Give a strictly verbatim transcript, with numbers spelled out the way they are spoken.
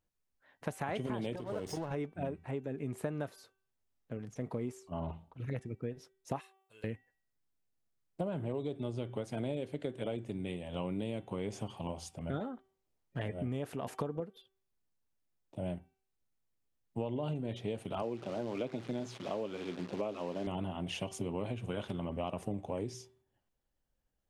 فساعتها عشان هو هيبقى هيبقى الانسان نفسه. لو الانسان كويس اه كل حاجه هتبقى كويسه، صح ولا ايه؟ تمام، هي وجهة نظر كويس. يعني هي فكرة قراية النية، لو النية كويسة خلاص تمام. اه ما هي النية في الافكار برضه. تمام والله ماشي، هي في الاول تمام، ولكن في ناس في الاول الانطباع الاولاني عنها عن الشخص بيبقى وحش، وفي الاخر لما بيعرفوهم كويس